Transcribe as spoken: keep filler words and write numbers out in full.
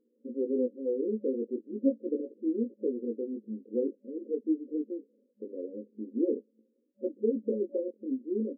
If you're going to hold, they will be eager for the next few weeks, so you're going to bring you some great anchor presentations in the last few years. The trade show is back in June of